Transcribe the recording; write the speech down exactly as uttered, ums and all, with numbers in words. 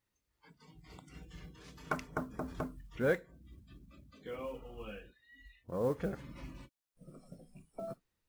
Jake? Go away. Okay.